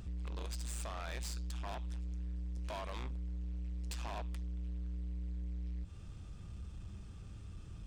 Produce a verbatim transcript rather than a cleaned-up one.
the lowest of five, so top, bottom, top,